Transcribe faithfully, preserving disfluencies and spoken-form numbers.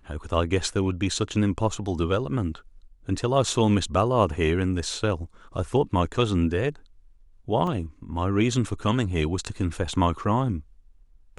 How could I guess there would be such an impossible development? Until I saw Miss Ballard here in this cell, I thought my cousin dead. Why, my reason for coming here was to confess my crime.